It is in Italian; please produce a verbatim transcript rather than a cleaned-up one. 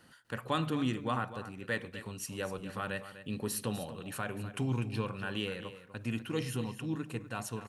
Per quanto mi riguarda, ti ripeto, ti consigliavo di fare in questo modo, di fare un tour giornaliero. Addirittura ci sono tour che da sorpresa